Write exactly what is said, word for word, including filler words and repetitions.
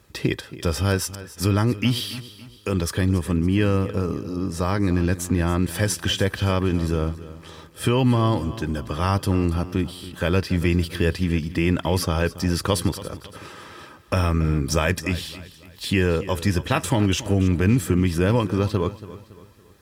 Das heißt, solange ich, und das kann ich nur von mir äh, sagen, in den letzten Jahren festgesteckt habe in dieser Firma und in der Beratung, habe ich relativ wenig kreative Ideen außerhalb dieses Kosmos gehabt. Ähm, seit ich hier auf diese Plattform gesprungen bin, für mich selber und gesagt habe,